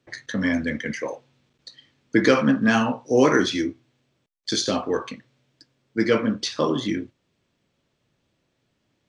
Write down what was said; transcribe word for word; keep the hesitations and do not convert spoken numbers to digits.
command and control. The government now orders you to stop working. The government tells you